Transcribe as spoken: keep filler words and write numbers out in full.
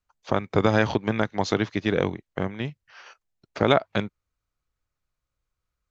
فانت ده هياخد منك مصاريف كتير قوي، فاهمني؟ فلا انت.